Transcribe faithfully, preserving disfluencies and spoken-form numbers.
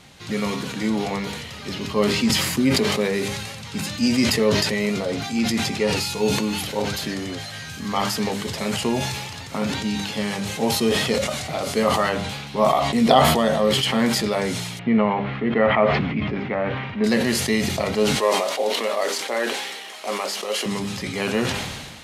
you know, the blue one is because he's free to play, he's easy to obtain, like easy to get his soul boost up to maximum potential, and he can also hit a bit hard. Well, in that fight I was trying to like, you know, figure out how to beat this guy. In the later stage I just brought my ultimate ice card and my special move together,